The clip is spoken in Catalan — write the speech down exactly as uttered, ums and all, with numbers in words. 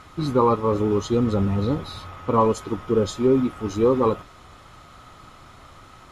Anàlisi de les resolucions emeses per a l'estructuració i difusió de l'activitat.